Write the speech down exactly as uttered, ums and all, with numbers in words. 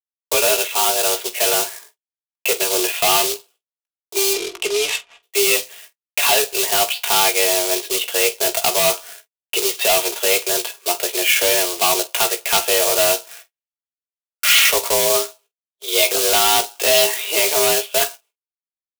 oder alle Fahrräder aus dem Keller. Geht eine Runde fahren, genießt die kalten Herbsttage, wenn es nicht regnet, aber genießt sie auch, wenn es regnet. Macht euch eine schöne warme Tasse Kaffee oder Schoko, Jägerlatte, Jägermeister.